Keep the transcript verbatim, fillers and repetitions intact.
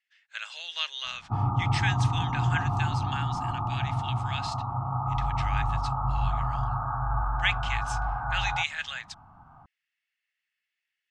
and a whole lot of love, you transformed one hundred thousand miles and a body full of rust into a drive that's all your own. Brake kits, L E D headlights,